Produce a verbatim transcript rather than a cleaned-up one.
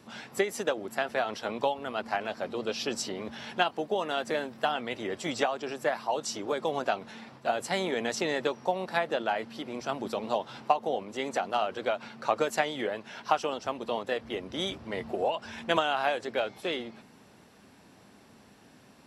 这一次的午餐非常成功，那么谈了很多的事情。那不过呢，这个当然媒体的聚焦就是在好几位共和党呃参议员呢，现在都公开的来批评川普总统，包括我们今天讲到的这个考克参议员，他说呢，川普总统在贬低美国。那么还有这个最